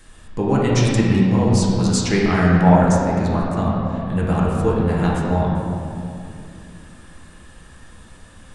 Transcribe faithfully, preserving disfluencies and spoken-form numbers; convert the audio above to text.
But what interested me most was a straight iron bar as thick as my thumb and about a foot and a half long.